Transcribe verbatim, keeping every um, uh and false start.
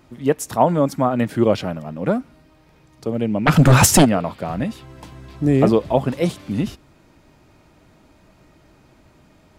Jetzt trauen wir uns mal an den Führerschein ran, oder? Sollen wir den mal machen? Du hast den ja noch gar nicht. Nee. Also auch in echt nicht.